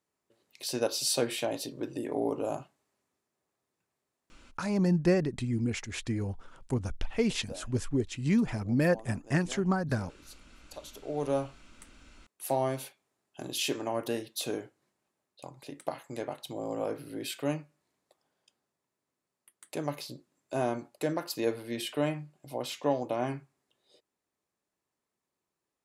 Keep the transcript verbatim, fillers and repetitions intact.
You can see that's associated with the order. I am indebted to you, Mister Steele, for the patience with which you have met and answered my doubts. Touch the order, five, and it's shipment I D two. So I can click back and go back to my order overview screen. Going back to, um, going back to the overview screen, if I scroll down,